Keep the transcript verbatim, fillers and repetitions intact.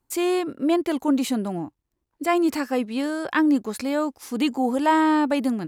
मोनसे mental condition दङ, जायनि थाखाय बियो आंनि गस्लायाव खुदै गहोलाबायदोंमोन।